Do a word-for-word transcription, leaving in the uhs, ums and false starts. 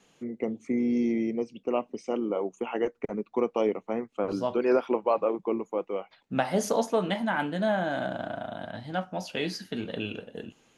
كان في ناس بتلعب في سله، وفي حاجات كانت كره طايره، فاهم؟ فالدنيا بالظبط. داخله في بعض قوي، كله في وقت واحد. بحس اصلا ان احنا عندنا هنا في مصر يا يوسف ال ال